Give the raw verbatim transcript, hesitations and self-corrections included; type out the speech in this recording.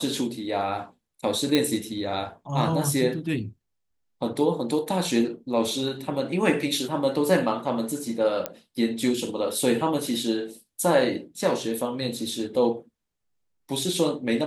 试出题啊、考试练习题啊啊那哦，对对些对，很多很多大学老师他们因为平时他们都在忙他们自己的研究什么的，所以他们其实在教学方面其实都不是说没那